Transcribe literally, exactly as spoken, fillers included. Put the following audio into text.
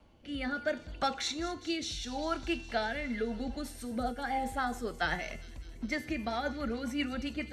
कि यहाँ पर पक्षियों के शोर के कारण लोगों को सुबह का एहसास होता है, जिसके बाद वो रोजी रोटी की